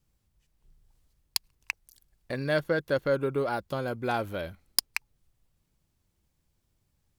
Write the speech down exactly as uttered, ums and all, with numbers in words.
Ene ƒe teƒeɖoɖo atɔ̃ le blaeve.